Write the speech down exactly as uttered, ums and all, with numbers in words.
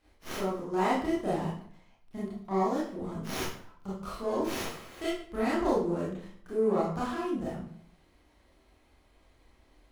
So the lad did that, and all at once a close, thick bramblewood grew up behind them.